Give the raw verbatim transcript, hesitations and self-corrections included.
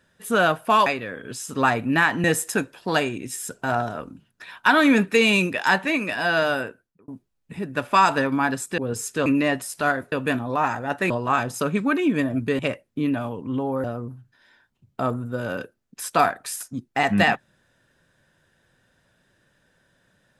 It's uh Fault Fighters, like not this took place. Um, I don't even think I think uh the father might have still was still Ned Stark still been alive. I think alive, so he wouldn't even have been hit, you know, Lord of of the Starks at Mm. that